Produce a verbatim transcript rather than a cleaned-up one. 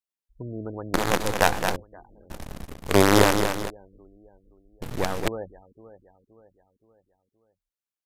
พรุ่งนี้มันวันหยุดเราจะได้รู้ยังยาวด้วย